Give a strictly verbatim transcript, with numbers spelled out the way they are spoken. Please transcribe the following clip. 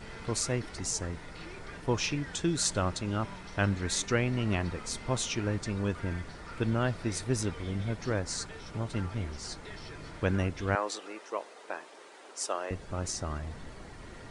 for safety's sake, for she too starting up and restraining and expostulating with him, the knife is visible in her dress, not in his, when they drowsily drop back, side by side.